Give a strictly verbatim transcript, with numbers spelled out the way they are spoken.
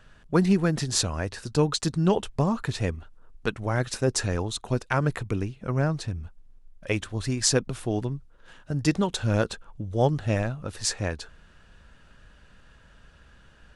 When he went inside, the dogs did not bark at him, but wagged their tails quite amicably around him, ate what he set before them, and did not hurt one hair of his head.